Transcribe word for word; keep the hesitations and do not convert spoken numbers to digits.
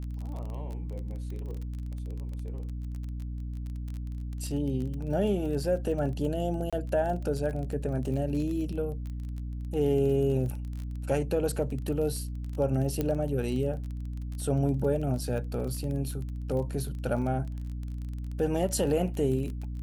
Ah, no, me, me sirve, me sirve, me sirve. Sí, no, y o sea, te mantiene muy al tanto, o sea, como que te mantiene al hilo. Eh, Casi todos los capítulos, por no decir la mayoría, son muy buenos, o sea, todos tienen su toque, su trama, pues muy excelente. Y